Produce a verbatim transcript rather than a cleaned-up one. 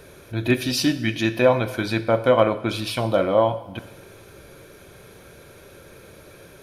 Le déficit budgétaire ne faisait pas peur à l'opposition d'alors.